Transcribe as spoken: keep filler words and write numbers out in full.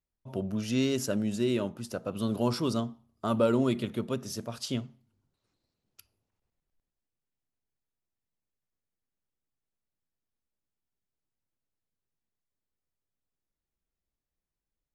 pour bouger, s'amuser, et en plus, t'as pas besoin de grand-chose, hein. Un ballon et quelques potes et c'est parti, hein.